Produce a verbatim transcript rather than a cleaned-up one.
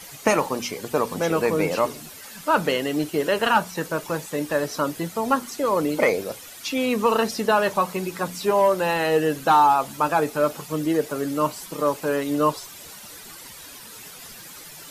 Te lo concedo, te lo concedo, lo è concedo. Vero. Va bene Michele, grazie per queste interessanti informazioni. Prego. Ci vorresti dare qualche indicazione da magari per approfondire per il nostro per i nostri